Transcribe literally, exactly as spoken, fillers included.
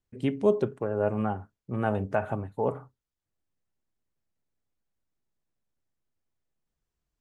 equipo te puede dar una, una ventaja mejor.